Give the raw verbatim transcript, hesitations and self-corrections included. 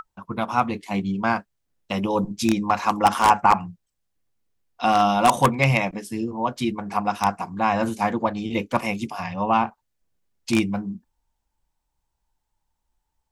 คุณภาพเหล็กไทยดีมากแต่โดนจีนมาทำราคาต่ำเอ่อแล้วคนก็แห่ไปซื้อเพราะว่าจีนมันทำราคาต่ำได้แล้วสุดท้ายทุกวันนี้เหล็กก็แพงชิบหายเพราะว่าจีนมัน